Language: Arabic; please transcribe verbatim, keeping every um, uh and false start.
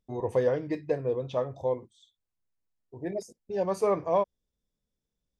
ورفيعين جدا ما يبانش عليهم خالص. وفي ناس تانية مثلا اه